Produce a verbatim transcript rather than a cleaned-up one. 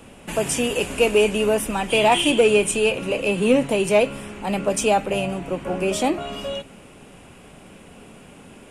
પછી એક કે બે દિવસ માટે રાખી દઈએ છીએ એટલે એ હીલ થઈ જાય અને પછી આપણે એનું પ્રોપોગેશન